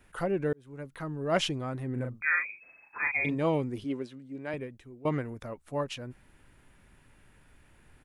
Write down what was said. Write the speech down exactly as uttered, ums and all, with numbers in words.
creditors would have come rushing on him in a known that he was united to a woman without fortune.